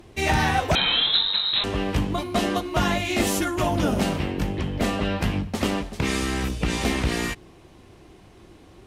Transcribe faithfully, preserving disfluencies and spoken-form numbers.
Yeah, my Sharona.